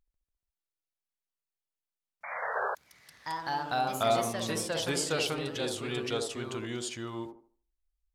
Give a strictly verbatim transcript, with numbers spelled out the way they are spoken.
Um, um, this, um, session this session is really just to introduce you